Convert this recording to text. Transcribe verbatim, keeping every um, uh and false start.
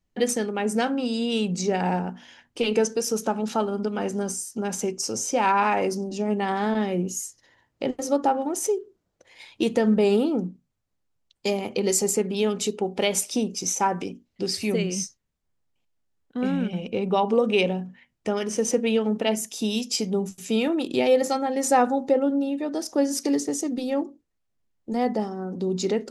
aparecendo mais na mídia, quem que as pessoas estavam falando mais nas, nas redes sociais, nos jornais. Eles votavam assim. E também é, eles recebiam, tipo, press kit, sabe? Dos Sei. filmes. Ah, É, é igual blogueira. Então, eles recebiam um press kit de um filme e aí eles analisavam pelo nível das coisas que eles recebiam, né, da, do diretor.